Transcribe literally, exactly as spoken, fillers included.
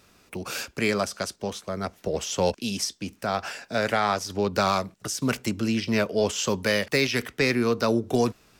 prijelaska s posla na posao, ispita, razvoda, smrti bližnje osobe, težeg perioda u godini